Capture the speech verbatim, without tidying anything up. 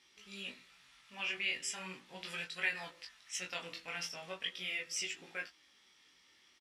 И може би съм удовлетворена от световното първенство, въпреки всичко, което